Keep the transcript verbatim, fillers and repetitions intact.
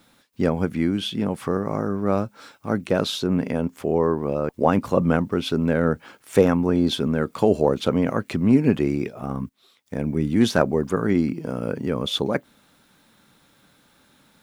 you know, have used, you know, for our uh, our guests and, and for uh, wine club members and their families and their cohorts. I mean, our community, um, and we use that word very, uh, you know, select